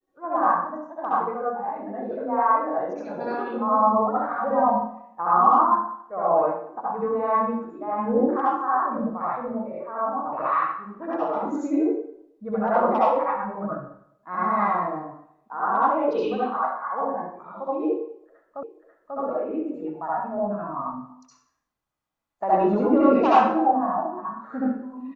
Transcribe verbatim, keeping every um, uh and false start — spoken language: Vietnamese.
Nó làm nó nó làm cho cơ thể mình nó dẻo dai với lại cái ngủ rất là ngon luôn á Thảo biết không? Đó, rồi tập yoga như chị đang muốn khám phá thêm một vài cái môn thể thao nó độc lạ, nó độc lạ chút xíu nhưng mà nó đổi cái khả năng của mình. À, đó cái chị mới hỏi Thảo là Thảo có biết có có gợi ý cho chị một vài cái môn nào, tại vì những chưa nghĩ ra cái môn nào